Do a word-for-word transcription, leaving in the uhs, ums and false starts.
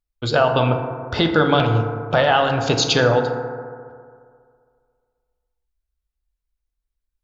His album Paper Money by Alan Fitzgerald.